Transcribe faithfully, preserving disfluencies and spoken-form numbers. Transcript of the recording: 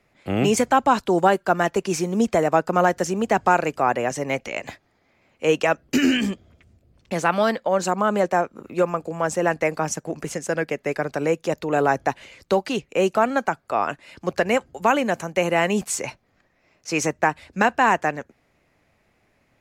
mm. niin se tapahtuu, vaikka mä tekisin mitä ja vaikka mä laittaisin mitä parrikaadeja sen eteen. Eikä... Ja samoin on samaa mieltä jommankumman selänteen kanssa, kumpi sen sanoikin, että ei kannata leikkiä tulella, että toki ei kannatakaan, mutta ne valinnathan tehdään itse. Siis että mä päätän,